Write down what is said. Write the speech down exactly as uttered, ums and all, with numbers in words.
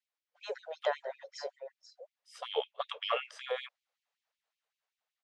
リブみたいなやつ。そう、あとバンズ。